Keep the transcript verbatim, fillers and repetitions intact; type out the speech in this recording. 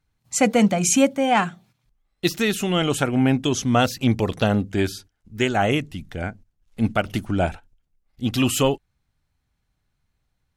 setenta y siete A. Este es uno de los argumentos más importantes de la ética en particular. Incluso